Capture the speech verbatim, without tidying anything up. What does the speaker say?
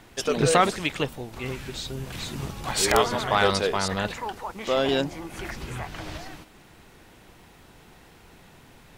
The Simon's gonna be clip all game, just so. My scouts on spy on the spy on the med. Spy, yeah.